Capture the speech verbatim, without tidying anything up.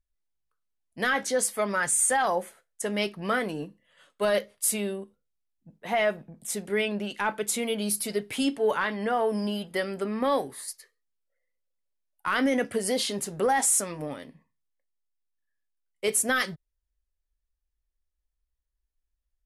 not just for myself to make money, but to have to bring the opportunities to the people I know need them the most. I'm in a position to bless someone. It's not